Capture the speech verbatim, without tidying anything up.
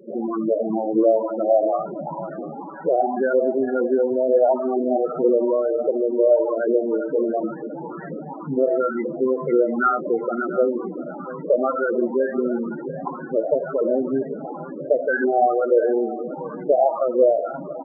رحمه الله تعالى وعن جابر رضي الله عنه أن رسول الله صلى الله عليه وسلم مر بالسوق والناس كنفين فمر برجل وصف به فتناوله فأخذ